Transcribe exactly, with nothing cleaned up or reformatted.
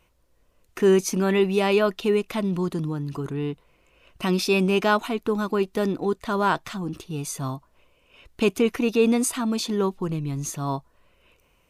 그 증언을 위하여 계획한 모든 원고를 당시에 내가 활동하고 있던 오타와 카운티에서 배틀크릭에 있는 사무실로 보내면서